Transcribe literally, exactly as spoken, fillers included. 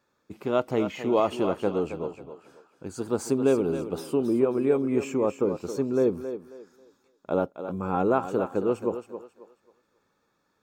לקראת הישועה של הקדוש ברוך הוא. צריך לשים לב לזה, בסום מיום אל יום ישועתו, תשים לב על המהלך של הקדוש ברוך הוא.